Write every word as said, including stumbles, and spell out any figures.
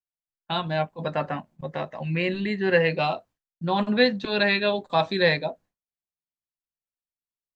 हाँ मैं आपको बताता हूँ बताता हूँ मेनली जो रहेगा, नॉनवेज जो रहेगा वो काफी रहेगा।